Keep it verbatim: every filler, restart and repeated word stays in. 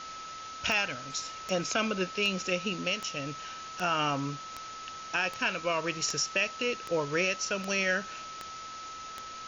patterns. And some of the things that he mentioned, um, I kind of already suspected or read somewhere